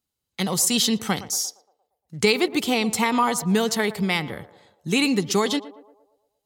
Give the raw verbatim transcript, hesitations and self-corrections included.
an Ossetian prince. David became Tamar's military commander, leading the Georgian